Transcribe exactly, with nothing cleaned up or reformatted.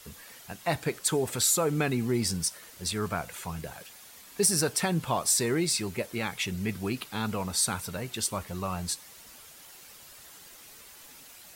An epic tour for so many reasons, as you're about to find out. This is a ten-part series. You'll get the action midweek and on a Saturday, just like a Lions